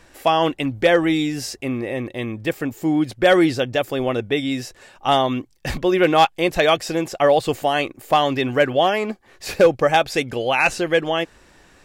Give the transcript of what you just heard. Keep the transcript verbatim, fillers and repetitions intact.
found in berries, in, in, in different foods. Berries are definitely one of the biggies. Um, believe it or not, antioxidants are also find, found in red wine. So perhaps a glass of red wine.